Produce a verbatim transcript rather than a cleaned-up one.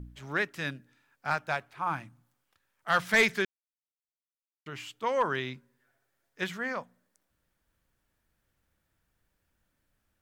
written at that time. Our faith is our story is real.